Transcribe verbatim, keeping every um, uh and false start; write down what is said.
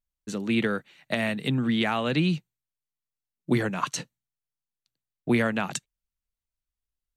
as a leader. And in reality, we are not. We are not.